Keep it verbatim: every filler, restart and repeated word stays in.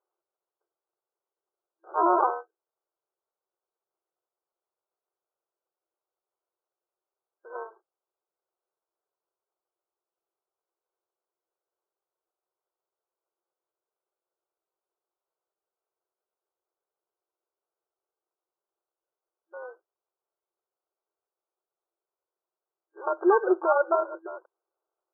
मतलब